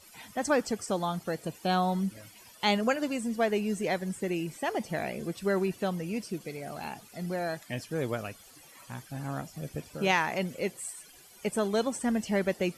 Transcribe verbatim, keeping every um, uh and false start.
That's why it took so long for it to film. Yeah. And one of the reasons why they use the Evans City Cemetery, which where we filmed the YouTube video at, and where and it's really what like half an hour outside of Pittsburgh. Yeah, and it's it's a little cemetery, but they